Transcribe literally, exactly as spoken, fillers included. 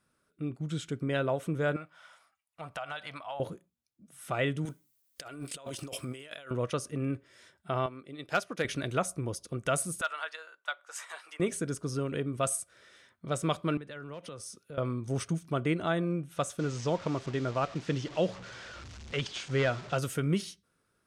ein gutes Stück mehr laufen werden. Und dann halt eben auch, weil du dann, glaube ich, noch mehr Aaron Rodgers in, ähm, in, in Pass Protection entlasten musst. Und das ist dann halt das ist die nächste Diskussion eben, was, was macht man mit Aaron Rodgers? Ähm, wo stuft man den ein? Was für eine Saison kann man von dem erwarten? Finde ich auch echt schwer. Also für mich